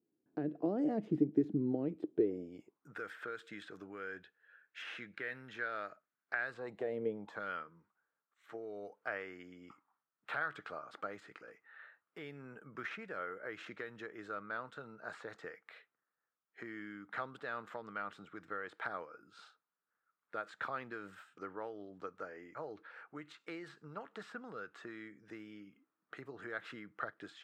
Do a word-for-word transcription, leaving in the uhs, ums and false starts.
And I actually think this might be the first use of the word Shugenja as a gaming term for a character class, basically. In Bushido, a Shugenja is a mountain ascetic who comes down from the mountains with various powers. That's kind of the role that they hold, which is not dissimilar to the people who actually practice